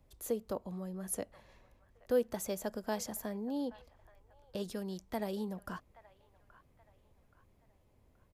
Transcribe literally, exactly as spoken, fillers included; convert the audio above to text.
きついと思います。どういった制作会社さんに営業に行ったらいいのか、